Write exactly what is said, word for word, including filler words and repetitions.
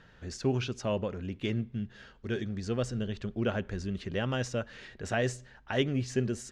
historische Zauber oder Legenden oder irgendwie sowas in der Richtung oder halt persönliche Lehrmeister. Das heißt, eigentlich sind es